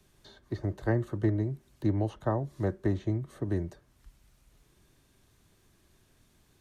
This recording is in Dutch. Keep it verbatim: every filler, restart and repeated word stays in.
is een treinverbinding die Moskou met Beijing verbindt.